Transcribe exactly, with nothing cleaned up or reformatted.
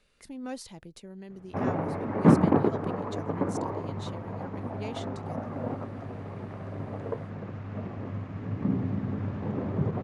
It makes me most happy to remember the hours when we spent helping each other in study and sharing our recreation together.